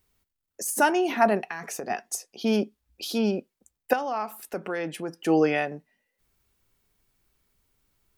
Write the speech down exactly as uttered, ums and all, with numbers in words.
Sonny had an accident. He he fell off the bridge with Julian.